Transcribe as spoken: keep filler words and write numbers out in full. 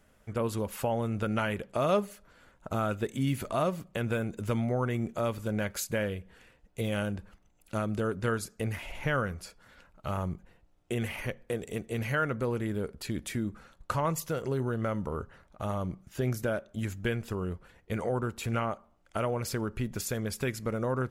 those who have fallen the night of, uh, the eve of, and then the morning of the next day. And um, there, there's inherent, um, inhe- in, in, inherent ability to, to, to constantly remember um, things that you've been through in order to not, I don't want to say repeat the same mistakes, but in order